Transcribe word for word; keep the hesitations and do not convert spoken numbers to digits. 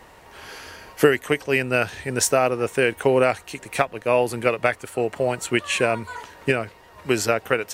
very quickly in the in the start of the third quarter, kicked a couple of goals and got it back to four points, which um, you know was uh, credit